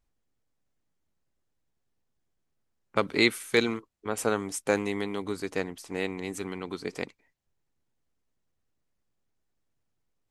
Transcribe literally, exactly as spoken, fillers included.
طب ايه فيلم مثلا مستني منه جزء تاني، مستني ان ينزل منه جزء تاني؟